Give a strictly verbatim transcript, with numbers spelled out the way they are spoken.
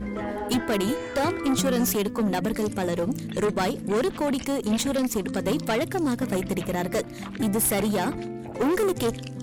இப்படி term insurance எடுக்கும் நபர்கள் பலரும் ரூபாய் ஒரு கோடிக்கு இன்சூரன்ஸ் எடுப்பதை பழக்கமாக வைத்திருக்கிறார்கள். இது சரியா? உங்களுக்கு